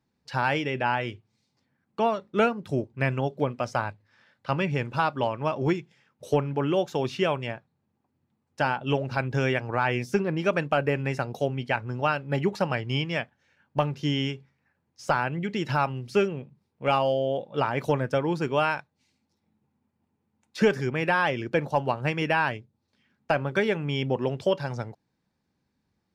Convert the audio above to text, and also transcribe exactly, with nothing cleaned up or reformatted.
ใช้ใดๆก็เริ่มถูกแนโนกวนประสาททำให้เห็นภาพหลอนว่าอุ้ยคนบนโลกโซเชียลเนี่ยจะลงทันเธออย่างไรซึ่งอันนี้ก็เป็นประเด็นในสังคมอีกอย่างหนึ่งว่าในยุคสมัยนี้เนี่ยบางทีศาลยุติธรรมซึ่งเราหลายคนอาจจะรู้สึกว่าเชื่อถือไม่ได้หรือเป็นความหวังให้ไม่ได้แต่มันก็ยังมีบทลงโทษทางสังคม